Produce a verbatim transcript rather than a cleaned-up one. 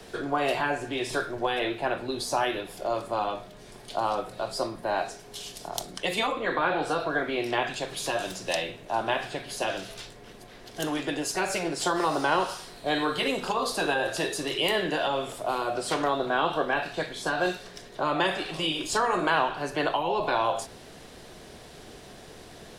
certain way, it has to be a certain way. We kind of lose sight of of, uh, of, of some of that. Um, if you open your Bibles up, we're going to be in Matthew chapter seven today. Uh, Matthew chapter seven. And we've been discussing the Sermon on the Mount, and we're getting close to the to, to the end of uh, the Sermon on the Mount. We're Matthew chapter seven. Uh, Matthew, the Sermon on the Mount has been all about